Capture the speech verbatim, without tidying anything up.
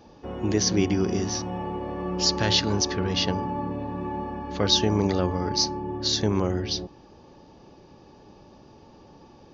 This video is special inspiration for swimming lovers, swimmers,